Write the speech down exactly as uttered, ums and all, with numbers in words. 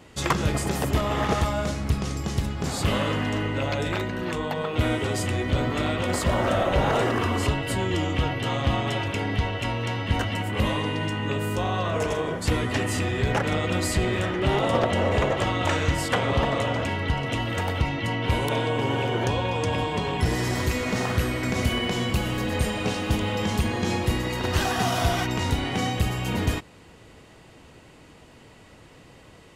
She likes to fly, sun dying low, let us sleep and let us hold our hands up to the night. From the far oaks I can see another sea around the night sky.